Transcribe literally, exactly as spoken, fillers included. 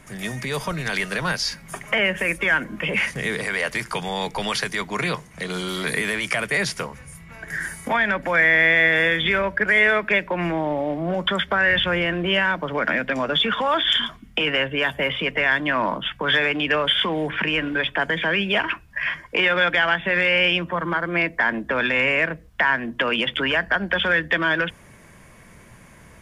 Ni un piojo ni una liendre más. Efectivamente. Eh, Beatriz, ¿cómo, cómo se te ocurrió el, el dedicarte a esto? Bueno, pues yo creo que como muchos padres hoy en día, pues bueno, yo tengo dos hijos y desde hace siete años pues he venido sufriendo esta pesadilla. Y yo creo que a base de informarme tanto, leer tanto y estudiar tanto sobre el tema de los